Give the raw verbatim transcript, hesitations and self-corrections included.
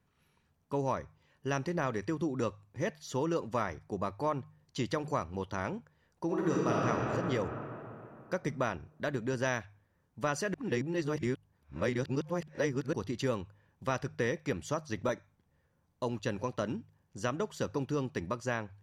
Câu hỏi, làm thế nào để tiêu thụ được hết số lượng vải của bà con chỉ trong khoảng một tháng cũng đã được bàn thảo rất nhiều. Các kịch bản đã được đưa ra và sẽ được lấy nơi doanh mấy đứa ngứt toét đây gứt của thị trường và thực tế kiểm soát dịch bệnh. Ông Trần Quang Tấn, Giám đốc Sở Công Thương tỉnh Bắc Giang